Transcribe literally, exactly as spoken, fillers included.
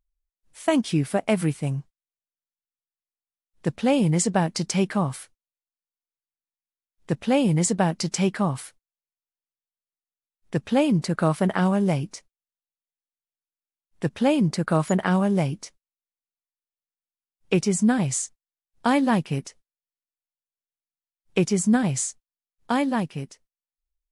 Thank you for everything. The plane is about to take off. The plane is about to take off. The plane took off an hour late. The plane took off an hour late. It is nice. I like it. It is nice. I like it.